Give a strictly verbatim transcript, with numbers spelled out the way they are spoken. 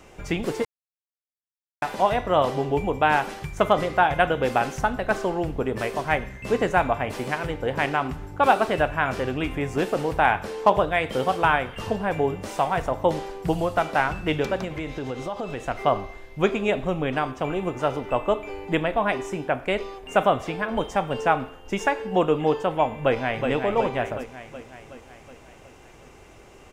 chính của chiếc o ép rờ bốn bốn một ba. Sản phẩm hiện tại đang được bày bán sẵn tại các showroom của điện máy Quang Hành với thời gian bảo hành chính hãng lên tới hai năm. Các bạn có thể đặt hàng tại đường link phía dưới phần mô tả hoặc gọi ngay tới hotline không hai bốn sáu hai sáu không bốn bốn tám tám để được các nhân viên tư vấn rõ hơn về sản phẩm. Với kinh nghiệm hơn mười năm trong lĩnh vực gia dụng cao cấp, điện máy Quang Hành xin cam kết sản phẩm chính hãng một trăm phần trăm, chính sách một đổi một trong vòng bảy ngày nếu có lỗi của nhà sản xuất.